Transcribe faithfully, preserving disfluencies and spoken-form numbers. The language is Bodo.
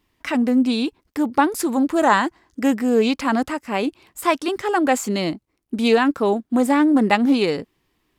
खांदों दि गोबां सुबुंफोरा गोगोयै थानो थाखाय साइक्लिं खालामगासिनो। बेयो आंखौ मोजां मोनदांहोयो।